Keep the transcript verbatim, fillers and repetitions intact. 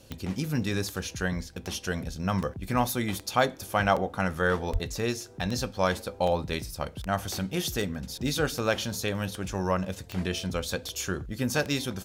You can even do this for strings if the string is a number. You can also use type to find out what kind of variable it is, and this applies to all data types. Now for some if statements, these are selection statements which will run if the conditions are set to true. You can set these with the